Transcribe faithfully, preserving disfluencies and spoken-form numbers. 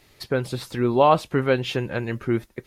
expenses through loss prevention and improved